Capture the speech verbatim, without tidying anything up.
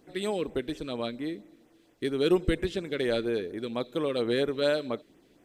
ஒரு பெட்டிஷனை வாங்கி, இது வெறும் பெட்டிஷன் கிடையாது, இது மக்களோட வேர்வை, மக்